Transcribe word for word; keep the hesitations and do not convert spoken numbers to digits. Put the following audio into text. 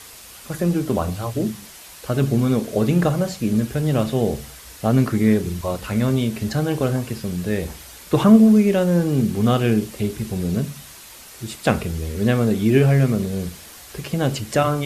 학생들도 많이 하고 다들 보면은 어딘가 하나씩 있는 편이라서 나는 그게 뭔가 당연히 괜찮을 거라 생각했었는데 또 한국이라는 문화를 대입해 보면은 쉽지 않겠네. 왜냐면은 일을 하려면은 특히나 직장인